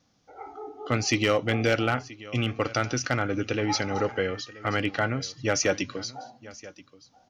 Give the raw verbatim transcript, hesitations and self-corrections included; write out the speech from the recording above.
Consiguió venderla en importantes canales de televisión europeos, americanos y asiáticos.